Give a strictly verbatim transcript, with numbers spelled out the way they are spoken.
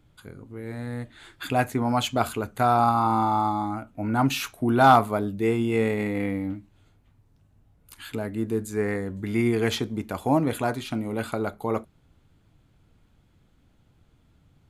והחלטתי ממש בהחלטה, אומנם שקולה, אבל די, איך להגיד את זה, בלי רשת ביטחון, והחלטתי שאני הולך על הכל.